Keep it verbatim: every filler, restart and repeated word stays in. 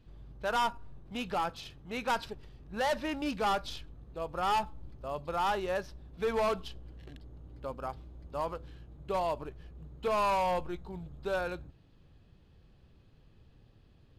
Teraz migać, migać, lewy migać. Dobra, dobra, jest, wyłącz. Dobra, dobra, dobry, dobry kundelek.